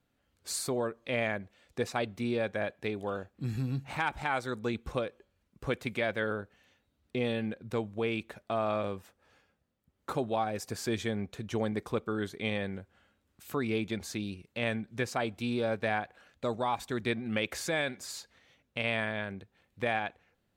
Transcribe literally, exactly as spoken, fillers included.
sort and this idea that they were mm-hmm. haphazardly put put together in the wake of Kawhi's decision to join the Clippers in free agency, and this idea that the roster didn't make sense and that